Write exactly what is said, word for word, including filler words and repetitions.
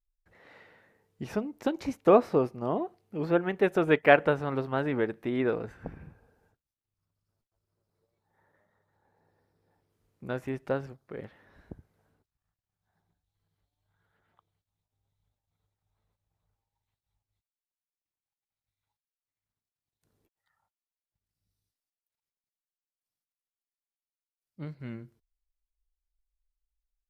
Y son, son chistosos, ¿no? Usualmente estos de cartas son los más divertidos. No, sí está súper. Ujú.